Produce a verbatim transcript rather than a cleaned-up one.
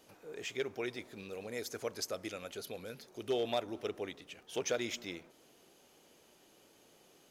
Eșichierul politic în România este foarte stabil în acest moment, cu două mari grupări politice. Socialiștii